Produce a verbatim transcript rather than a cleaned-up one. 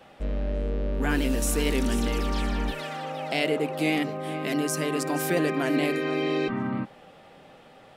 Round in the city, my nigga. At it again, and these haters gon' feel it, my nigga.